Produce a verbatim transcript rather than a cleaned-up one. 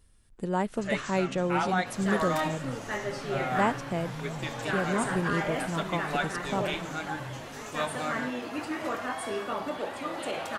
The life of the Hydra was in its middle head. That head he had not been able to knock off with his club.